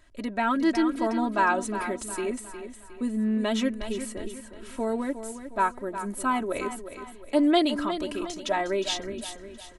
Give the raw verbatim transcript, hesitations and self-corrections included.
It abounded in formal bows and courtesies, with measured paces, forwards, backwards, and sideways, and many complicated gyrations.